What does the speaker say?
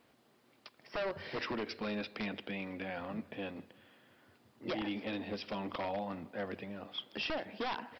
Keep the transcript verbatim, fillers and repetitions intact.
So, which would explain his pants being down and yes. meeting and his phone call and everything else. Sure, yeah.